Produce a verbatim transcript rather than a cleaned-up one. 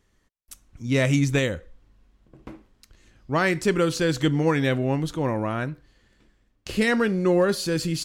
Yeah, he's there. Ryan Thibodeau says, good morning, everyone. What's going on, Ryan? Cameron Norris says he's